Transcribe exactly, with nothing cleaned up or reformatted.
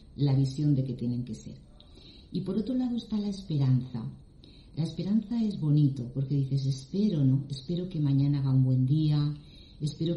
la visión de que tienen que ser. Y por otro lado está la esperanza. La esperanza es bonito porque dices, espero, ¿no? Espero que mañana haga un buen día, espero